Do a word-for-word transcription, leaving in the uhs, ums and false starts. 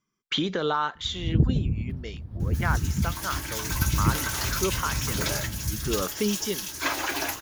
皮德拉是位于美国亚利桑那州马里科帕县的一个非建制